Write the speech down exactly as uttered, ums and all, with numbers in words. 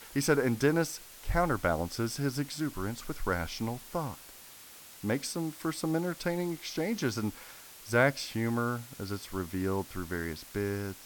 He said, and Dennis counterbalances his exuberance with rational thought. Makes them for some entertaining exchanges, and Zach's humor, as it's revealed through various bits